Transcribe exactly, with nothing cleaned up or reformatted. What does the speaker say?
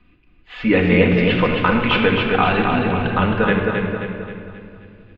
Sie ernährt sich von angeschwemmten Algen und anderem